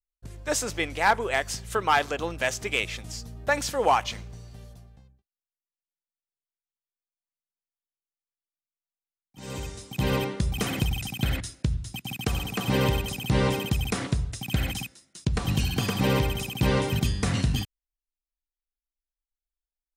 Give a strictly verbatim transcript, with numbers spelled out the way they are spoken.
This has been GabuX for My Little Investigations. Thanks for watching.